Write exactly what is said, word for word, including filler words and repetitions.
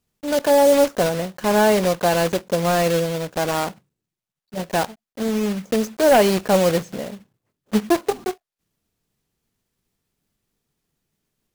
そんな変わりますからね。辛いのから、ちょっとマイルドなのから。なんか、うん、そしたらいいかもですね。